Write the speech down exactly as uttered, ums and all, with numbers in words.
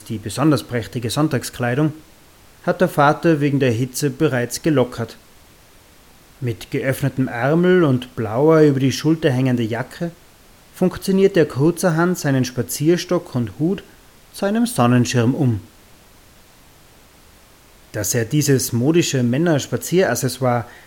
Die besonders prächtige Sonntagskleidung hat der Vater wegen der Hitze bereits gelockert. Mit geöffnetem Ärmel und blauer über die Schulter hängender Jacke funktioniert er kurzerhand seinen Spazierstock und Hut zu einem Sonnenschirm um. Dass er dieses modische Männerspaziereraccessoire